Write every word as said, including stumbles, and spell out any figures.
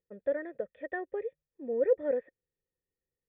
ଅନ୍ତରଣ ଦକ୍ଷତା ଉପରେ ମୋର ଭରସା